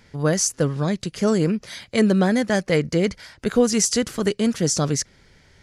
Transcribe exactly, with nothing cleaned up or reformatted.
West the right to kill him in the manner that they did because he stood for the interest of his